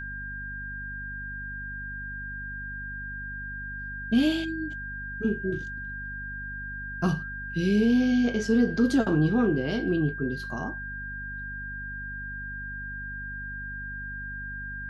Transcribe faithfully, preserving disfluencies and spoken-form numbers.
えー、うんうん。あ、えー、え、それどちらも日本で見に行くんですか？